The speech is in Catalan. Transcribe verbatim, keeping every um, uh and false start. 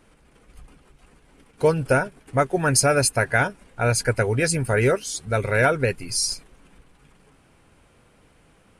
Conte va començar a destacar a les categories inferiors del Real Betis.